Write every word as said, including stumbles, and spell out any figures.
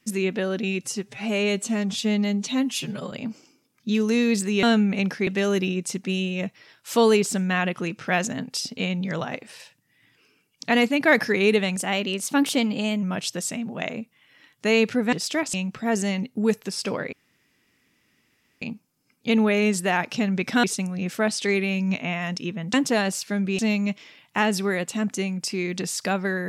the ability to pay attention intentionally. You lose the um, increased ability to be fully somatically present in your life. And I think our creative anxieties function in much the same way. They prevent stress being present with the story in ways that can become increasingly frustrating and even prevent us from being as we're attempting to discover